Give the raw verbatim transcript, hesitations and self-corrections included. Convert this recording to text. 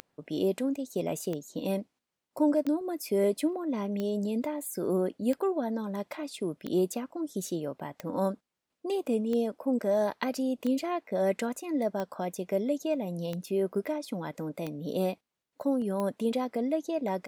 比中的起来写言。空个那么去就莫来面年大数，一个晚上来看手比加工一些有不同。那的呢，空个阿弟顶上个找见了把靠这个乐业来研究国家生活动的呢，空用顶上个乐业来